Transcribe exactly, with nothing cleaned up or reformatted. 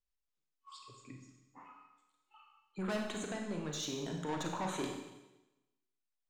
Yes, please. He went to the vending machine and bought a coffee.